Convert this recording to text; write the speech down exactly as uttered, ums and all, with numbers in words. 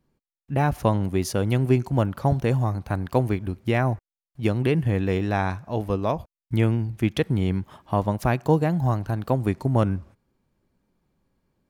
Đa phần vì sợ nhân viên của mình không thể hoàn thành công việc được giao, dẫn đến hệ lụy là overload, nhưng vì trách nhiệm, họ vẫn phải cố gắng hoàn thành công việc của mình.